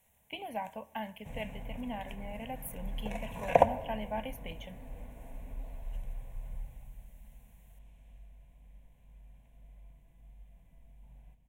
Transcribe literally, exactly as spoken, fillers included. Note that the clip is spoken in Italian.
Viene usato anche per determinare le relazioni che intercorrono tra le varie specie.